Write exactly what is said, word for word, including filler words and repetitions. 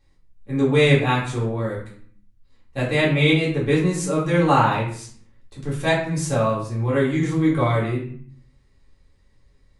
in the way of actual work, that they had made it the business of their lives to perfect themselves in what are usually regarded